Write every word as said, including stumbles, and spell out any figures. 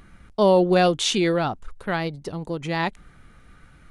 "Oh, well, cheer up," cried Uncle Jack.